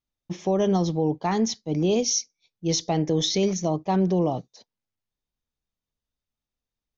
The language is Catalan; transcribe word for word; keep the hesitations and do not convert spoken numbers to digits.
Foren els volcans, pallers i espantaocells del Camp d'Olot.